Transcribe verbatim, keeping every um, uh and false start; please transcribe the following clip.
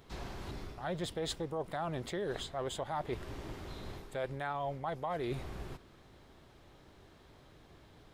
I just basically broke down in tears. I was so happy that now my body